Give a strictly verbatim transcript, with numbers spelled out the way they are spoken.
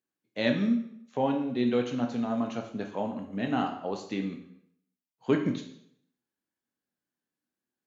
M von den deutschen Nationalmannschaften der Frauen und Männer aus dem Rücken